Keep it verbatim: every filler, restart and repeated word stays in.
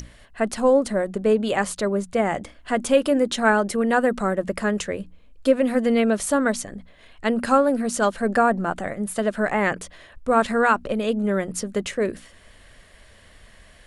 had told her the baby Esther was dead, had taken the child to another part of the country, given her the name of Summerson, and calling herself her godmother instead of her aunt, brought her up in ignorance of the truth.